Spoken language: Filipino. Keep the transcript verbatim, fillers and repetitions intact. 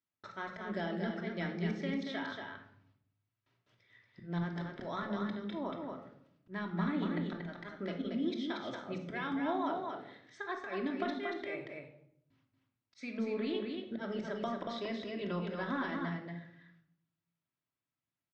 nakatanggal ng kanyang lisensya. Natagpuan ng doktor na may nakatatak na initials ni Bramhall sa atay ng pasyente. Sinuri ng isa pang pasyente inoperahan